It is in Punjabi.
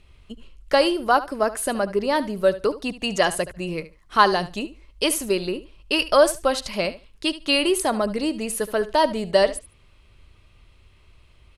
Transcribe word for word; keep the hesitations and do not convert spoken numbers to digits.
ਕਈ ਵੱਖ-ਵੱਖ ਸਮੱਗਰੀਆਂ ਦੀ ਵਰਤੋਂ ਕੀਤੀ ਜਾ ਸਕਦੀ ਹੈ, ਹਾਲਾਂਕਿ ਇਸ ਵੇਲੇ ਇਹ ਅਸਪਸ਼ਟ ਹੈ ਕਿ ਕਿਹੜੀ ਸਮੱਗਰੀ ਦੀ ਸਫ਼ਲਤਾ ਦੀ ਦਰ